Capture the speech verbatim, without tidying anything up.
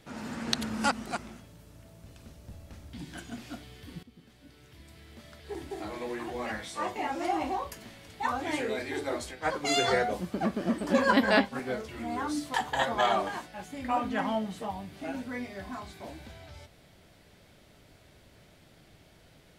I don't know where you want her, so. I found that. Help. Help me. Here's downstairs. I have to move the handle. Bring that through this. Wow. Called your home phone. Can you bring it your house phone?